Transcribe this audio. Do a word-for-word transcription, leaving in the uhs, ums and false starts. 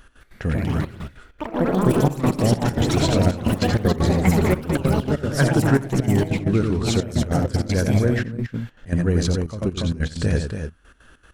Drain. As the drifting years belittle certain gods' exaggeration and raise up others in their stead,